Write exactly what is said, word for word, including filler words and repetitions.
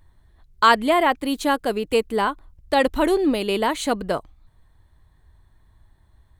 आदल्या रात्रीच्या कवितेतला तडफडून मेलेला शब्द.